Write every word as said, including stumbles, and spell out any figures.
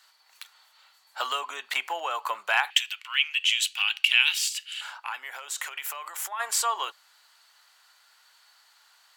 Hello, good people. Welcome back to the Bring the Juice podcast. I'm your host, Cody Felger, flying solo.